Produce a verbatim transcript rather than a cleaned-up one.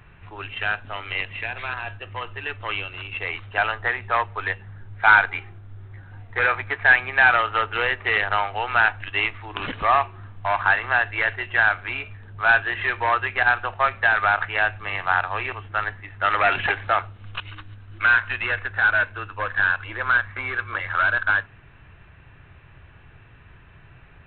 گلشهر تا مقشر و حد فاصله پایانی شهید کلانتری تا پل فردی. ترافیک سنگین در آزادراه تهران قم محدوده فرودگاه. آخرین وضعیت جوی وزش باد و گرد و خاک در برخی از محورهای استان سیستان و بلوچستان. محدودیت تردد با تغییر مسیر محور قد